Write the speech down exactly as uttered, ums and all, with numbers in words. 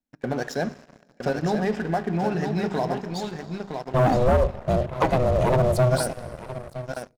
كمال اجسام، فانهم هيفرق معاك ان هو اللي هيبني لك العضلات، ان هو اللي هيبني لك العضلات.